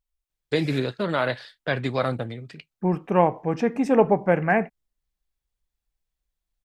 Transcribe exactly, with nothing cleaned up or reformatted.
venti minuti a tornare, perdi quaranta minuti. Purtroppo, c'è chi se lo può permettere.